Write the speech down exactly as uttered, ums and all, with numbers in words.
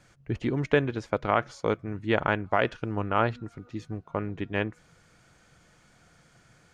Durch die Umstände des Vertrags sollten wir einen weiteren Monarchen von diesem Kontinent